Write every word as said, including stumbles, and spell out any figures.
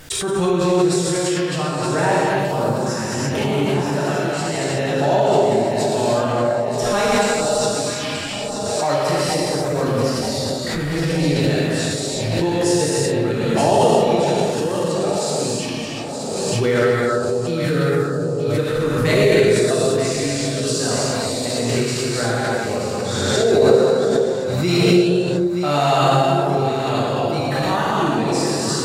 proposing restrictions on grad funds and games to understand that all of these are types of artistic performances, community events, books that written. All of these are forms of speech where either the purveyors of the speech themselves, in the case of graphic works, or the uh,